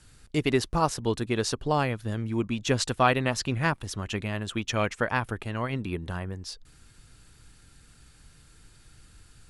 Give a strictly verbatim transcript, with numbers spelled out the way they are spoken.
If it is possible to get a supply of them, you would be justified in asking half as much again as we charge for African or Indian diamonds.